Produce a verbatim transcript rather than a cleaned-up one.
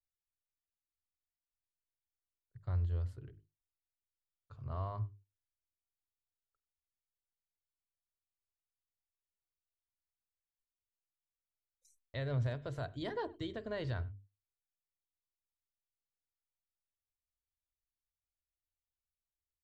って感じはするかな。いや、でもさ、やっぱさ、嫌だって言いたくないじゃん。